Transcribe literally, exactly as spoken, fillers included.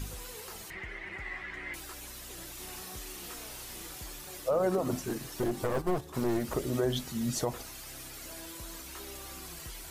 Ah ouais, non, mais c'est un monstre, mais quand, imagine, il sort